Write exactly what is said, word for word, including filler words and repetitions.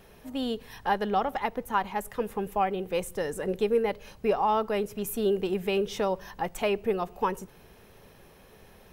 The, uh, the lot of appetite has come from foreign investors, and given that we are going to be seeing the eventual uh, tapering of quantity